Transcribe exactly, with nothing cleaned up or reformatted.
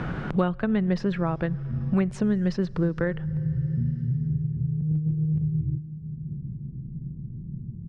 Welcome and Missus Robin, Winsome and Missus Bluebird.